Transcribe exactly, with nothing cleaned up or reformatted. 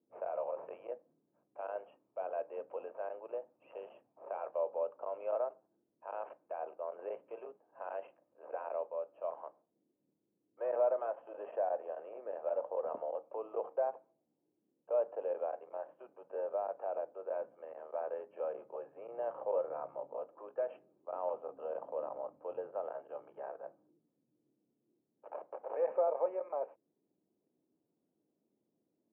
سرآغاز یک، پنج بلده پل زنگوله، شش سروآباد کامیاران، هفت دلگان زهکلود، هشت زهرآباد چاهان. محور مسدود شهریانی، محور خرم‌آباد پل لختر. تا اطلاع بعدی مسدود بوده و تردد از محور جایگزین خرم‌آباد کوتش و آزادراه خرم‌آباد پل زال انجام می‌گردد. محورهای مسدود